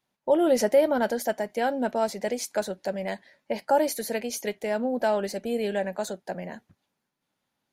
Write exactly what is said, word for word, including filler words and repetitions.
Olulise teemana tõstatati andmebaaside ristkasutamine ehk karistusregistrite ja muu taolise piiriülene kasutamine.